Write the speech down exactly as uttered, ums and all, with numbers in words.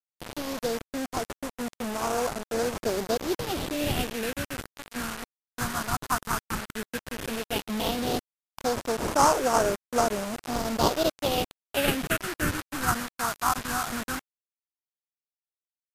see those theme parks open tomorrow and Thursday, but even as soon as maybe at Mammoth coastal saltwater flooding, and that is it.